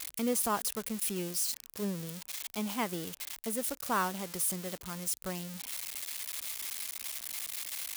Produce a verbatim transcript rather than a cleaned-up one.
and his thoughts were confused, gloomy, and heavy, as if a cloud had descended upon his brain.